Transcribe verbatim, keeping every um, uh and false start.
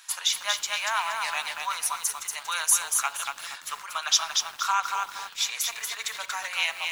Spre și de aceea era nevoie să simțiți nevoia să o cadrăm, să o punem în așa un cadru și este privilegiul pe care